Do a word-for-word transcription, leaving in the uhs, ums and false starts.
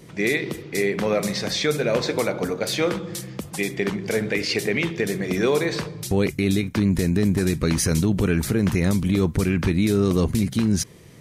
de eh, modernización de la O C E con la colocación de treinta y siete mil telemedidores. Fue electo intendente de Paysandú por el Frente Amplio por el periodo dos mil quince.